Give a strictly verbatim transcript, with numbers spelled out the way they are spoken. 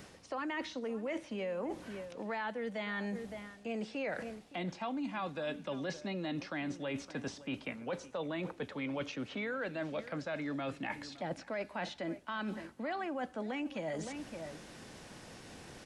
So I'm actually with you rather than in here. And tell me how the, the listening then translates to the speaking. What's the link between what you hear and then what comes out of your mouth next? That's a great question. Um, really what the link is,